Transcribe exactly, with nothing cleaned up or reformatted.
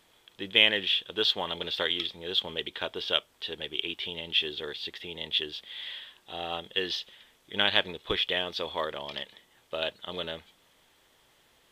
the advantage of this one, I'm going to start using this one, maybe cut this up to maybe eighteen inches or sixteen inches, um, is you're not having to push down so hard on it. But I'm going to